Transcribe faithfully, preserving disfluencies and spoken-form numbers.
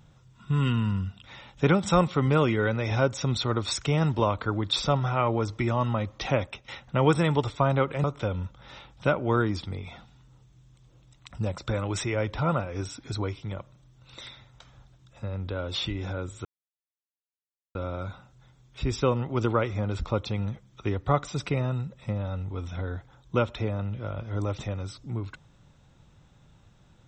Hmm. They don't sound familiar, and they had some sort of scan blocker which somehow was beyond my tech, and I wasn't able to find out anything about them. That worries me. Next panel, we see Aitana is, is waking up. And uh, she has... Uh, she's still, with her right hand, is clutching the Aproxiscan, and with her left hand, uh, her left hand is moved.